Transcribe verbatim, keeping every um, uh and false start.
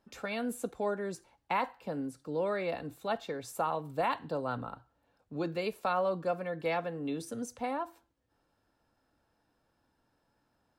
Trans supporters Atkins, Gloria, and Fletcher solved that dilemma. Would they follow Governor Gavin Newsom's path?